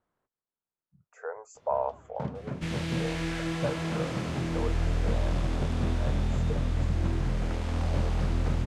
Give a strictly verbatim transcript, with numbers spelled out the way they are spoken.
Trim spa formerly contained Bedford, North Carolina, United States.